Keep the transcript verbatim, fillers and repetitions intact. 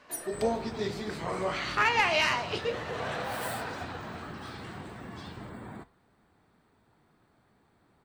O bom é que tem filho falando ai, ai, ai.